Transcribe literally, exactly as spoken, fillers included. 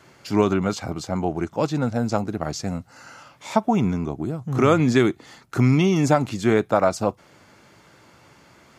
줄어들면서 자산 버블이 꺼지는 현상들이 발생하고 있는 거고요. 음. 그런 이제 금리 인상 기조에 따라서